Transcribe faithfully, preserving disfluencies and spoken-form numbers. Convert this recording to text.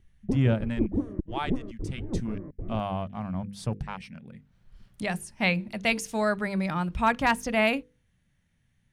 idea, and then why did you take to it, uh, I don't know, so passionately? Yes. Hey, and thanks for bringing me on the podcast today.